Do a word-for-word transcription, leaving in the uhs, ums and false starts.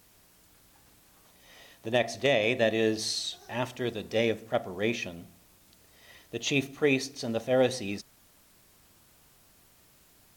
The next day, that is, after the day of preparation, the chief priests and the Pharisees